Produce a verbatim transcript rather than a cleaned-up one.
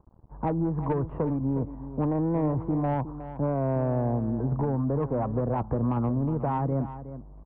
agli sgoccioli di un ennesimo eh, sgombero che avverrà per mano militare